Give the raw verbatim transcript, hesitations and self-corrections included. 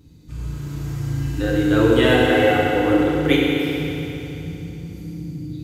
Dari daunnya kayak pohon iprik.